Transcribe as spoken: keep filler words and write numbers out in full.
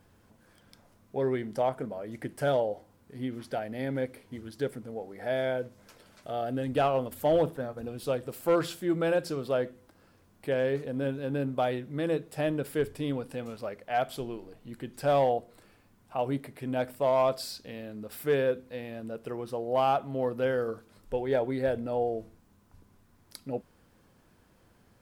what are we even talking about? You could tell he was dynamic. He was different than what we had. Uh, and then got on the phone with them, and it was like the first few minutes, it was like, okay. And then and then by minute ten to fifteen with him, it was like, absolutely. You could tell how he could connect thoughts and the fit, and that there was a lot more there. But, yeah, we had no – no